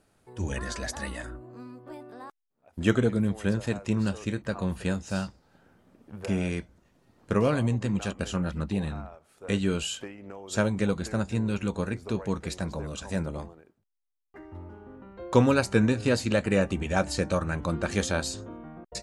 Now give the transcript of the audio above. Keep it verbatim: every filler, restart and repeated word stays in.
Tú eres la estrella. Yo creo que un influencer tiene una cierta confianza que probablemente muchas personas no tienen. Ellos saben que lo que están haciendo es lo correcto porque están cómodos haciéndolo. Cómo las tendencias y la creatividad se tornan contagiosas.